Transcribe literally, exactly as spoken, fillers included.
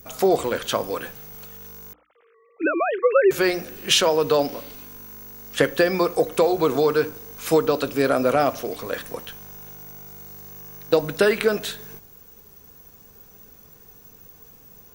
voorgelegd zal worden. De zal er dan september, oktober worden voordat het weer aan de raad voorgelegd wordt. Dat betekent